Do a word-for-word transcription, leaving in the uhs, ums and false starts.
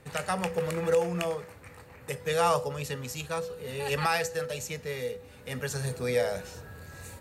Destacamos como número uno, despegados, como dicen mis hijas, eh, en más de setenta y siete empresas estudiadas.